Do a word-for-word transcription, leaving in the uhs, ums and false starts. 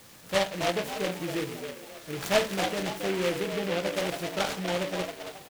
فالهدف كان في ذهني. الختمة كانت سيئة جدا، وهذا كان استطرحمه، وهذا كانت